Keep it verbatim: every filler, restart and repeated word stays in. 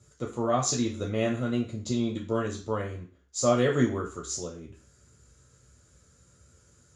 The ferocity of the manhunting continuing to burn his brain, sought everywhere for Slade.